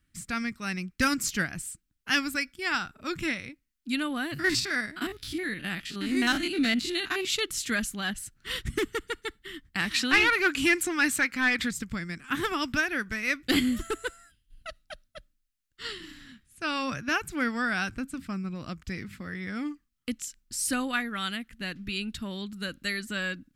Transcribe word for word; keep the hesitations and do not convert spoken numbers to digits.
stomach lining. Don't stress. I was like, yeah, okay. You know what? For sure. I'm cured, actually. Now that you mention it, I should stress less. Actually. I gotta go cancel my psychiatrist appointment. I'm all better, babe. So that's where we're at. That's a fun little update for you. It's so ironic that being told that there's a